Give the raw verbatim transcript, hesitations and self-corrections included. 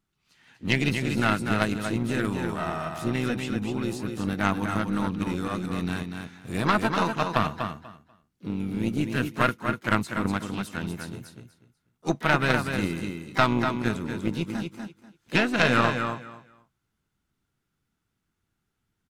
Někdy z nás dělají přinděru a při nejlepší vůli se to nedá odhadnout, kdy jo a kdy ne. Kde máte toho chlapa? Vidíte v parku transformační stanici. U pravé zdi, tam vteřu. Vidíte? Keze, jo?